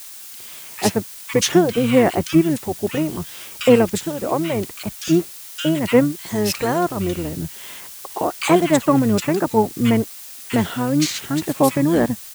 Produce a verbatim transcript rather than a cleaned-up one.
Altså, betød det her, at de ville få problemer? Eller betød det omvendt, at de, en af dem, havde sladret om et eller andet? Og alt det der står man jo og tænker på, men man har jo ingen chance for at finde ud af det.